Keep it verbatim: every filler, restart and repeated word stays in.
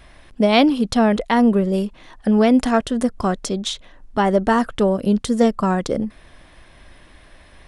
Then he turned angrily and went out of the cottage by the back door into the garden.